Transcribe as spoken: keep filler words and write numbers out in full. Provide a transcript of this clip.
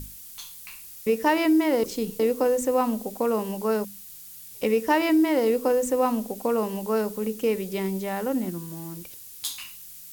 Ebika by'emmere ki ebikozesebwa mu kukola omugoye? Ebika by'emmere ebikozesebwa mu kukola omugoye kuliko ebijanjaalo ne lumonde.